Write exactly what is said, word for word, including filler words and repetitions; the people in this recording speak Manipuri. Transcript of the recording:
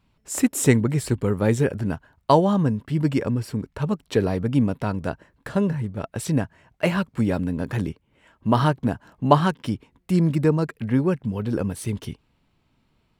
ꯁꯤꯠ-ꯁꯦꯡꯕꯒꯤ ꯁꯨꯄꯔꯚꯥꯏꯖꯔ ꯑꯗꯨꯅ ꯑꯋꯥꯃꯟ ꯄꯤꯕꯒꯤ ꯑꯃꯁꯨꯡ ꯊꯕꯛ ꯆꯂꯥꯏꯕꯒꯤ ꯃꯇꯥꯡꯗ ꯈꯪ-ꯍꯩꯕ ꯑꯁꯤꯅ ꯑꯩꯍꯥꯛꯄꯨ ꯌꯥꯝꯅ ꯉꯛꯍꯜꯂꯤ ꯫ ꯃꯍꯥꯛꯅ ꯃꯍꯥꯛꯀꯤ ꯇꯤꯝꯒꯤꯗꯃꯛ ꯔꯤꯋꯥꯔꯗ ꯃꯣꯗꯦꯜ ꯑꯃ ꯁꯦꯝꯈꯤ ꯫